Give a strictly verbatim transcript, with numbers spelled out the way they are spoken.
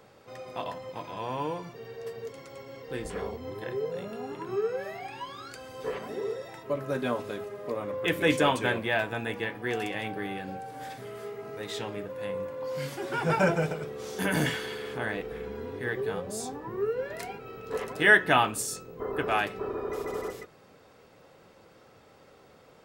Uh-oh, uh-oh. Please no. Okay, thank you. What if they don't? They put on a If they don't, too. then yeah, then they get really angry and they show me the pain. Alright, here it comes. Here it comes. Goodbye.